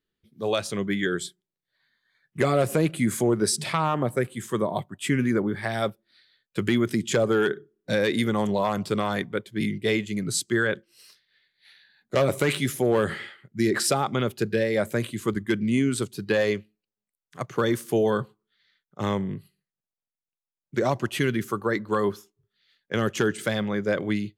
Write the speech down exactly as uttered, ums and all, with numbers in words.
The lesson will be yours. God, I thank you for this time. I thank you for the opportunity that we have to be with each other, uh, even online tonight, but to be engaging in the Spirit. God, I thank you for the excitement of today. I thank you for the good news of today. I pray for um, the opportunity for great growth in our church family, that we